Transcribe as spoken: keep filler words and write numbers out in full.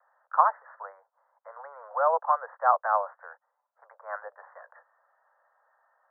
Cautiously, and leaning well upon the stout baluster, he began the descent.